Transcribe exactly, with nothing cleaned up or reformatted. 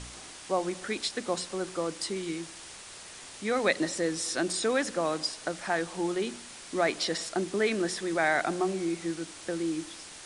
while we preach the gospel of God to you. You are witnesses, and so is God, of how holy, righteous and blameless we were among you who believed.